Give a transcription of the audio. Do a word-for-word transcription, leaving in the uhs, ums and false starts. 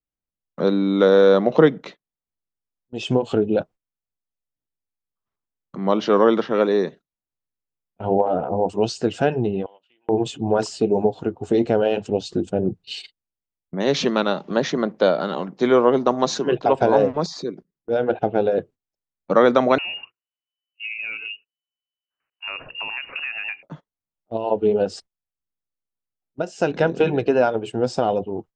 المخرج. مش مخرج، لا. امال الراجل ده شغال ايه؟ هو هو في الوسط الفني، هو في مش ممثل ومخرج، وفي ايه كمان في الوسط الفني. ماشي، ما انا ماشي، ما انت انا قلت لي الراجل ده ممثل، بيعمل قلت لك اه حفلات ممثل. بيعمل حفلات الراجل ده مغني. اه بيمثل. مثل كام فيلم كده يعني، مش بيمثل على طول.